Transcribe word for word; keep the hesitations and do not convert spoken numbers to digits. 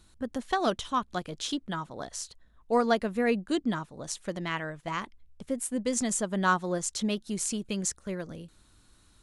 But the fellow talked like a cheap novelist, or like a very good novelist for the matter of that, if it's the business of a novelist to make you see things clearly.